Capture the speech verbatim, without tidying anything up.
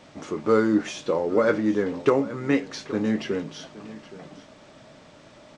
for boost or whatever you're doing, don't mix the nutrients.